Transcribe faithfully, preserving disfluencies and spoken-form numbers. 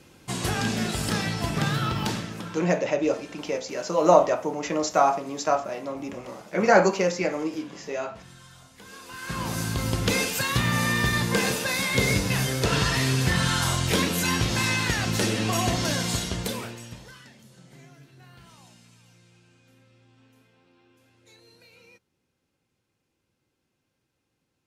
Don't have the habit of eating K F C, uh, so a lot of their promotional stuff and new stuff I normally don't know. Every time I go K F C, I normally eat this. Yeah.